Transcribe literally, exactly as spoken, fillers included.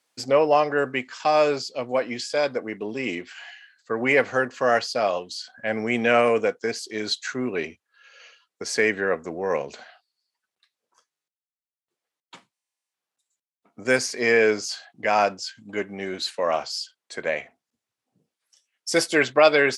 It's no longer because of what you said that we believe, for we have heard for ourselves, and we know that this is truly the Savior of the world. This is God's good news for us today. Sisters, brothers,